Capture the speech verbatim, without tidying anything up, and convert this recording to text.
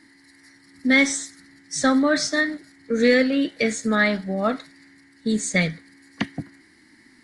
"Miss Summerson really is my ward," he said.